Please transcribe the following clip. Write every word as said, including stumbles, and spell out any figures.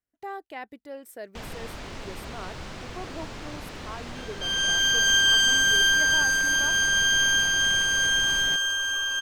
Tata capital services इत्यस्मात् उपभोक्तृ स्थायि ऋणम् प्राप्तुम् अहं योग्यः अस्मि वा?